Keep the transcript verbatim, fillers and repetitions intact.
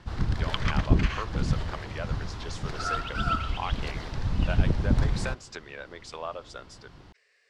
don't have a purpose of coming together. It's just for the sake of talking. That, that makes sense to me. That makes a lot of sense to me.